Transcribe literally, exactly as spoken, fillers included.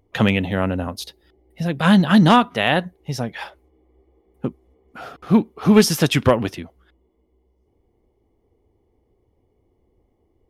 coming in here unannounced. He's like, I, I knocked, Dad. He's like, who, who, who is this that you brought with you?